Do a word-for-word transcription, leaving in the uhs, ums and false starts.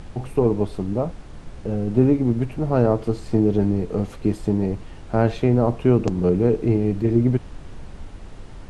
Çok zorbasında. Ee, dediği gibi bütün hayatı, sinirini, öfkesini, her şeyini atıyordum böyle. Ee, deli gibi